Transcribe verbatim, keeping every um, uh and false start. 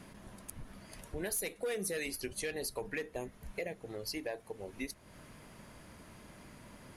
Una secuencia de instrucciones completa era conocida como disco.